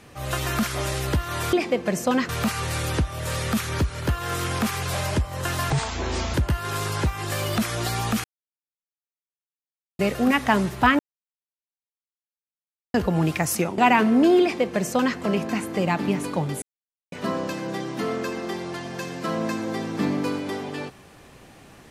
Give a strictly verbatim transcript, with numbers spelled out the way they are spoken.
Miles de personas una campaña de comunicación, llegar a miles de personas con estas terapias conscientes.